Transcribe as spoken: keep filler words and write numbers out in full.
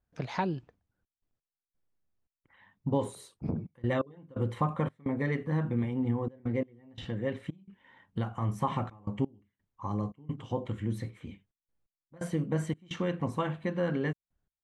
في الحل. بص، لو انت بتفكر في مجال الذهب بما ان هو ده المجال اللي انا شغال فيه، لا انصحك على طول على طول تحط فلوسك فيه. بس بس في شوية نصايح كده لازم